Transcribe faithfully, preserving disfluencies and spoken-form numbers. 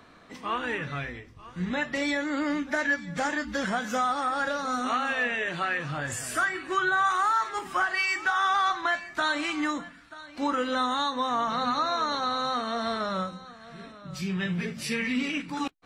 हाय हाय मेरे अंदर दर्द हजारा हाय हाय हाय साईं गुलाम फरीदा मैं ताइयों पुरलावा जिमें बिछड़ी